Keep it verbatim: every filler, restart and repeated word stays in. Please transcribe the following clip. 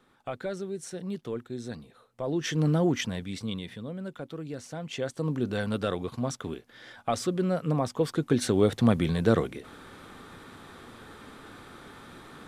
Оказывается, не только из-за них. Получено научное объяснение феномена, который я сам часто наблюдаю на дорогах Москвы, особенно на Московской кольцевой автомобильной дороге.